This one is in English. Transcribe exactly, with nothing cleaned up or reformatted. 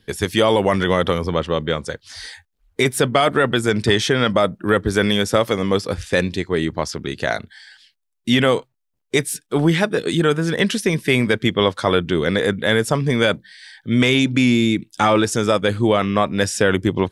Yes, if y'all are wondering why we're talking so much about Beyonce, it's about representation, about representing yourself in the most authentic way you possibly can. You know, it's, we have, the, you know, there's an interesting thing that people of color do. And, it, and it's something that maybe our listeners out there who are not necessarily people of